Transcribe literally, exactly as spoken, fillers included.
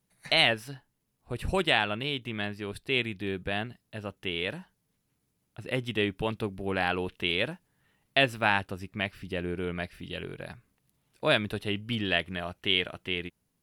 ez, hogy hogy áll a négydimenziós téridőben ez a tér, az egyidejű pontokból álló tér, ez változik megfigyelőről megfigyelőre. Olyan, mintha így billegne a tér a tér.